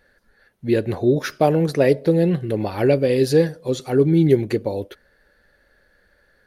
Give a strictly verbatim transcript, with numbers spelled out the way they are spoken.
Werden Hochspannungsleitungen normalerweise aus Aluminium gebaut.